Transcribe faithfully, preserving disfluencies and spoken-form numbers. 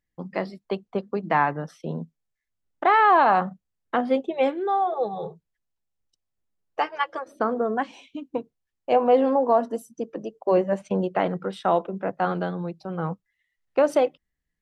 Porque a gente tem que ter cuidado, assim, pra a gente mesmo não terminar cansando, né? Eu mesmo não gosto desse tipo de coisa, assim, de estar indo pro shopping pra estar andando muito, não. Porque eu sei que